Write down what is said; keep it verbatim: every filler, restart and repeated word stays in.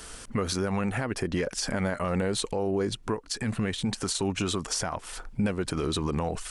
Most of them were inhabited yet, and their owners always brought information to the soldiers of the South, never to those of the North.